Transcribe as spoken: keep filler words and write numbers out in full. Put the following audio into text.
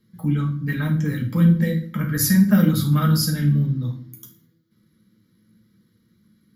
delante del puente representa a los humanos en el mundo.